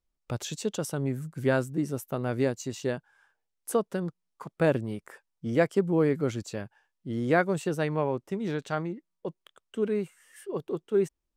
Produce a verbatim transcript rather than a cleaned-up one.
Patrzycie czasami w gwiazdy i zastanawiacie się, co ten Kopernik, jakie było jego życie, jak on się zajmował tymi rzeczami, od których, od, od których